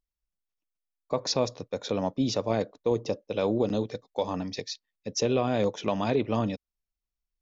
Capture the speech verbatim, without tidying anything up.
Kaks aastat peaks olema piisav aeg tootjatele uue nõudega kohanemiseks, et selle aja jooksul oma äriplaani